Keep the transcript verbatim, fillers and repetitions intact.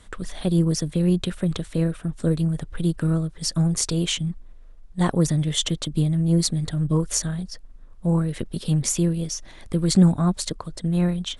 with Hetty was a very different affair from flirting with a pretty girl of his own station. That was understood to be an amusement on both sides, or if it became serious, there was no obstacle to marriage.